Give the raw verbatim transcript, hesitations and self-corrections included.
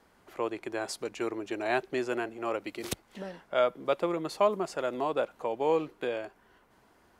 افرادی که دست به جرم جنایت میزنن اینا را بگیریم. به طور مثال مثلا ما در کابل